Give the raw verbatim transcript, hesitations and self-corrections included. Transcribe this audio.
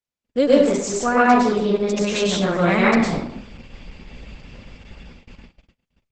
Lucas is sworn to the administration of Lord Harrington.